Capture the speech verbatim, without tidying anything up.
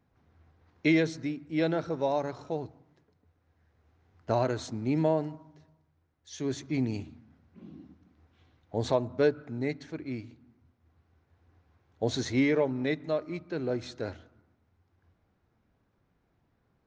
U is die enige ware God. Daar is niemand soos U nie. Ons aanbid net vir U. Ons is hier om net na U te luister.